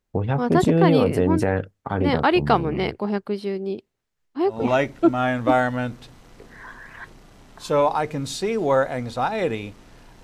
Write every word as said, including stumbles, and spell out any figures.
まあ確かごひゃくじゅうにはに、ほん、全然ありね、だとありかもね、思う。ごひゃくじゅうに。ごひゃく、like my environment. So I can see where anxiety